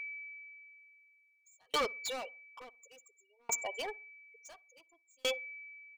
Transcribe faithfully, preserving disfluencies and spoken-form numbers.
салют джой код триста девяносто один пятьсот тридцать семь